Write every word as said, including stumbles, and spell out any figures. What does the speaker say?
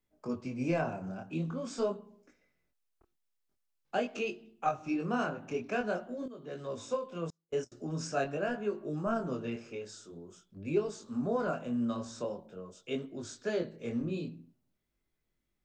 cotidiana. Incluso hay que afirmar que cada uno de nosotros es un sagrario humano de Jesús. Dios mora en nosotros, en usted, en mí.